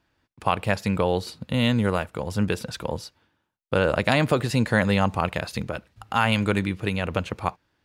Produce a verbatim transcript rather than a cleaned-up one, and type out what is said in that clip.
podcasting goals and your life goals and business goals. But like I am focusing currently on podcasting, but I am going to be putting out a bunch of po-